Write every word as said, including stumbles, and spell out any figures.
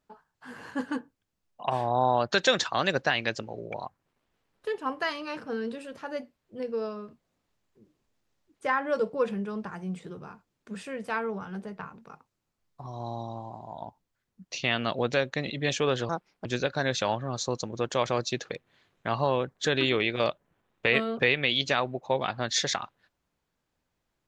哦，这正常那个蛋应该怎么窝？正常蛋应该可能就是它在那个加热的过程中打进去的吧，不是加热完了再打的吧？哦，天呐，我在跟你一边说的时候，我就在看这个小红书上搜怎么做照烧鸡腿，然后这里有一个北嗯，北美一家屋口晚上吃啥，